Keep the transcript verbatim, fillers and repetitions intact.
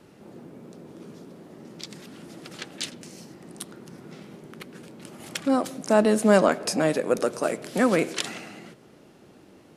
Well, that is my luck tonight, it would look like. No, wait.